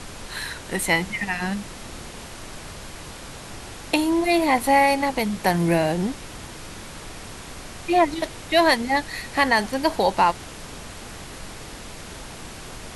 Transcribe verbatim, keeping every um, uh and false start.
我想想，因为他在那边等人，对呀，就就很像他拿这个火把